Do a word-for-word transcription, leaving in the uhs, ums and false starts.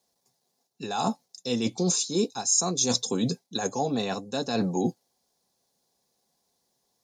Là, elle est confiée à sainte Gertrude, la grand-mère d'Adalbaut.